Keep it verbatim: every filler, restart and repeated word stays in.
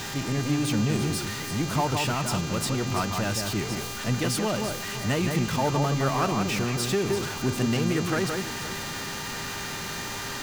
The interviews or news, you call the shots on what's in your podcast queue. And guess what? Now you can call them on your auto insurance too, with the Name Your Price